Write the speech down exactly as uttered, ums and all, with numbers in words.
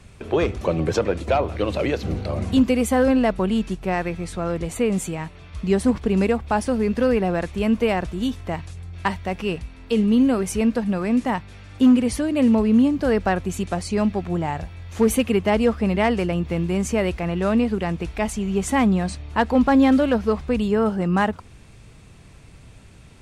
Después, cuando empecé a practicarla, yo no sabía si me gustaba. Interesado en la política desde su adolescencia, dio sus primeros pasos dentro de la vertiente artiguista, hasta que, en mil novecientos noventa, ingresó en el Movimiento de Participación Popular. Fue secretario general de la Intendencia de Canelones durante casi diez años, acompañando los dos periodos de Marcos